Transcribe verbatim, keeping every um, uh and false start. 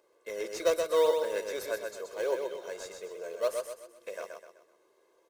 いちがつのじゅうさんにちの火曜日の配信でございます。